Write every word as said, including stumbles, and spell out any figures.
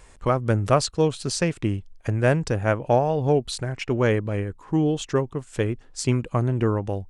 who have been thus close to safety, and then to have all hope snatched away by a cruel stroke of fate seemed unendurable.